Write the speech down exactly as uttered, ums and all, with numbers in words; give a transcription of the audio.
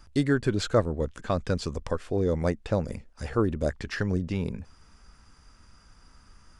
Eager to discover what the contents of the portfolio might tell me, I hurried back to Trimley Dean.